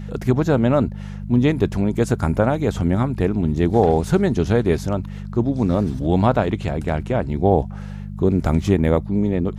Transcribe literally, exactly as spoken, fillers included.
어떻게 보자면은 문재인 대통령께서 간단하게 소명하면 될 문제고 서면 조사에 대해서는 그 부분은 무엄하다 이렇게 이야기할 게 아니고 그건 당시에 내가 국민의